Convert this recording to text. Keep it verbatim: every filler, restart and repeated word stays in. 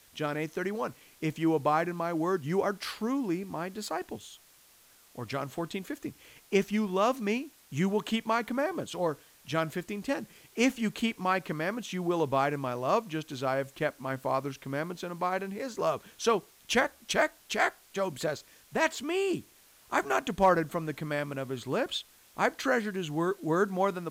John eight thirty-one, if you abide in my word, you are truly my disciples. Or John fourteen fifteen, if you love me, you will keep my commandments. Or John fifteen ten, if you keep my commandments, you will abide in my love, just as I have kept my Father's commandments and abide in his love. So check, check, check, Job says. That's me. I've not departed from the commandment of his lips. I've treasured his word more than the